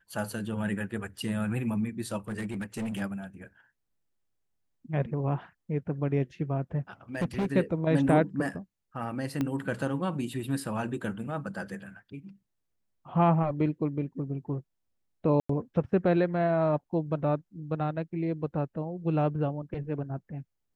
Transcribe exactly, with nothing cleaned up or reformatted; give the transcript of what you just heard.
साथ साथ जो हमारे घर के बच्चे हैं, और मेरी मम्मी भी शौक हो जाए कि बच्चे ने क्या बना दिया। अरे वाह, ये तो बड़ी अच्छी बात है। हाँ, मैं तो धीरे ठीक है, धीरे तो मैं मैं नोट स्टार्ट मैं करता हूँ। हाँ, मैं इसे नोट करता रहूंगा, बीच बीच में सवाल भी कर दूंगा, आप बताते रहना, ठीक है। हाँ हाँ, बिल्कुल बिल्कुल बिल्कुल। तो सबसे पहले मैं आपको बता बनाना के लिए बताता हूँ गुलाब जामुन कैसे बनाते हैं।